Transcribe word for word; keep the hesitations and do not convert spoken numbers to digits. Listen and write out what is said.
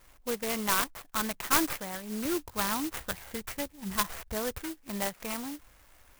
Were there not, on the contrary, new grounds for hatred and hostility in their family?